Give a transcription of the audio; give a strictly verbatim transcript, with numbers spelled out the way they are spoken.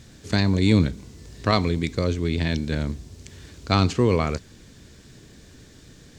family unit, probably because we had um, gone through a lot of